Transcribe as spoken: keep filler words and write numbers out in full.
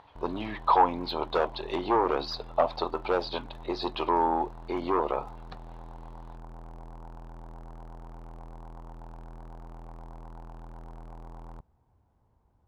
The new coins were dubbed Eyoras after the President Isidro Eyora.